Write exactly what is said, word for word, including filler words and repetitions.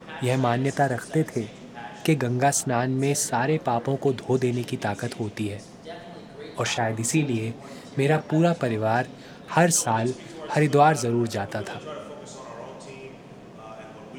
यह मान्यता रखते थे कि गंगा स्नान में सारे पापों को धो देने की ताकत होती है और शायद इसीलिए मेरा पूरा परिवार हर साल हरिद्वार ज़रूर जाता था।